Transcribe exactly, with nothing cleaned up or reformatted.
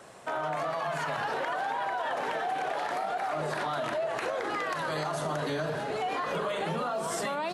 awesome. That was fun. Anybody else want to do it? Wait, who else sings?